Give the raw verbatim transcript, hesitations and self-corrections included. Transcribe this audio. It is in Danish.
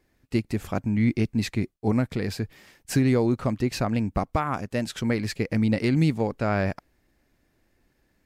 digte fra den nye etniske underklasse. Tidligere udkom digtsamlingen Barbar af dansk-somaliske Amina Elmi, hvor der er